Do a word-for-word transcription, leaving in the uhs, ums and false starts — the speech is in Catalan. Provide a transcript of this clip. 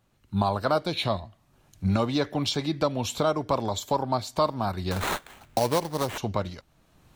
Malgrat això, no havia aconseguit demostrar-ho per les formes ternàries o d'ordre superior.